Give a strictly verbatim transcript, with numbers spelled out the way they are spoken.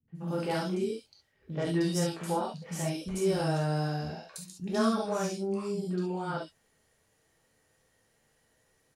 regardé. La deuxième fois, ça a été euh, bien un mois et demi, deux mois